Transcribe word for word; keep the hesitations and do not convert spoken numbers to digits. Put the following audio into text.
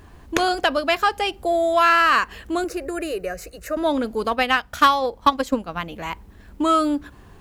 มึงแต่มึงไม่เข้าใจกูอ่ะมึงคิดดูดิเดี๋ยวอีกชั่วโมงหนึ่งกูต้องไปเข้าห้องประชุมกับมันอีกแล้วมึง